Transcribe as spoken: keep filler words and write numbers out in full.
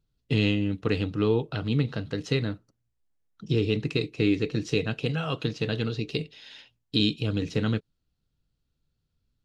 Eh, por ejemplo, a mí me encanta el Sena y hay gente que, que dice que el Sena, que no, que el Sena yo no sé qué. Y, y a mí el Sena me